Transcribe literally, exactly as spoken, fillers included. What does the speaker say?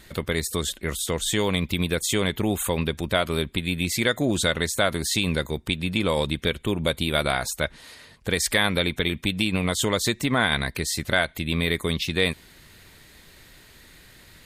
Per estorsione, intimidazione, truffa un deputato del P D di Siracusa, arrestato il sindaco P D di Lodi per turbativa d'asta. Tre scandali per il P D in una sola settimana, che si tratti di mere coincidenze.